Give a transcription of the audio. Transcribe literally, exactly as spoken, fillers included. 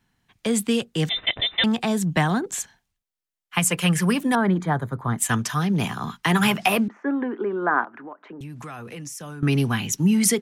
Is there ever thing as balance? Hey, so Kings, we've known each other for quite some time now, and I have absolutely loved watching you grow in so many ways. Music,